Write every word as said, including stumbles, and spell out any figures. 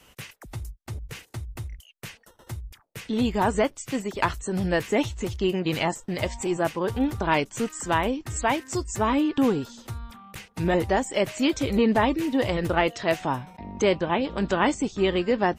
Liga setzte sich achtzehnhundertsechzig gegen den ersten F C Saarbrücken drei zu zwei, zwei zu zwei durch. Mölders erzielte in den beiden Duellen drei Treffer. Der dreiunddreißigjährige war